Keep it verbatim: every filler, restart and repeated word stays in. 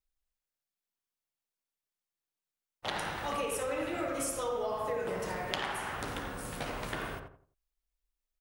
Okay, so we're going to do a really slow walkthrough of the entire dance.